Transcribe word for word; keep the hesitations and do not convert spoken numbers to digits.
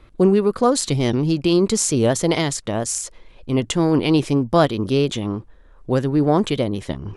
When we were close to him, he deigned to see us and asked us, in a tone anything but engaging, whether we wanted anything.